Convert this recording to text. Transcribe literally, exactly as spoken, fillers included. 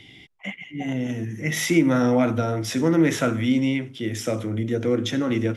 Eh, eh sì, ma guarda, secondo me Salvini, che è stato un ideatore, cioè non ideatore,